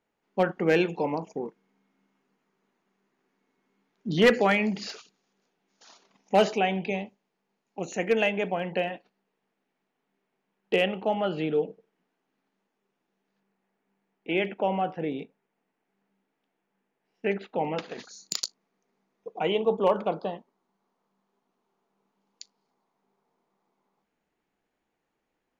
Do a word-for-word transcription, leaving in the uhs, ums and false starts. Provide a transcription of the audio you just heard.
और twelve comma four. ये points first line के हैं और सेकंड लाइन के पॉइंट हैं ten comma zero, eight comma three, six comma six. तो आइए इनको प्लॉट करते हैं।